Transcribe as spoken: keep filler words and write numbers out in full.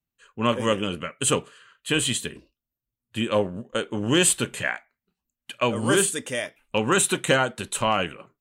We're not going to recognize bad. So, Tennessee State, the uh, Aristocat. Aristocat. Aristocat the Tiger.